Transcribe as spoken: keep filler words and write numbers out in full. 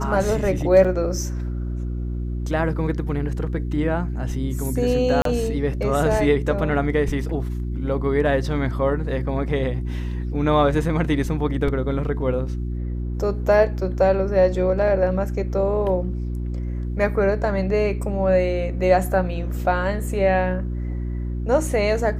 malos ah, sí, recuerdos. Sí. Claro, es como que te pones en retrospectiva, así como que sí, te sentás y ves todo así de vista panorámica y decís, uff, lo que hubiera hecho mejor. Es como que uno a veces se martiriza un poquito, creo, con los recuerdos. Total, total, o sea, yo la verdad más que todo me acuerdo también de como de, de hasta mi infancia, no sé, o sea,